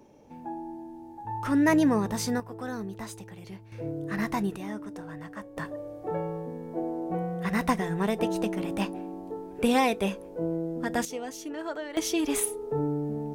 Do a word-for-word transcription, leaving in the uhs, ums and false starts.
こんなにも私の心を満たしてくれるあなたに出会うことはなかった。あなたが生まれてきてくれて、出会えて、私は死ぬほど嬉しいです。